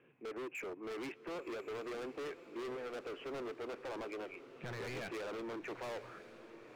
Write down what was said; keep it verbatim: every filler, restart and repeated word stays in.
me ducho, me visto y automáticamente viene una persona y me pone hasta la máquina aquí. ¡Qué alegría! Y ahora mismo enchufado